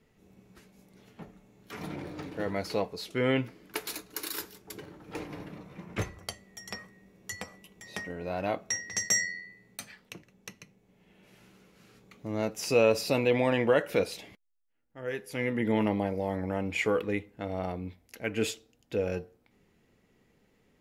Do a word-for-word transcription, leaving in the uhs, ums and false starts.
Grab myself a spoon. Stir that up. And that's uh, Sunday morning breakfast. Alright, so I'm going to be going on my long run shortly. Um, I just uh,